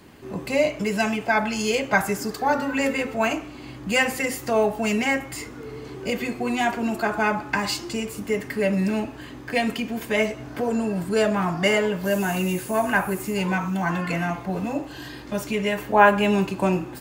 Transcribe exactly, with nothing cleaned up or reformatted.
OK, mes amis, pas oublier, passez sur w w w point girlsestore point net et puis qu'on y a pour nous capable acheter petite crème nous, crème qui pour faire pour nous vraiment belle, vraiment uniforme, la retirer marque noire nous gagnant pour nous parce que des fois il y a des gens qui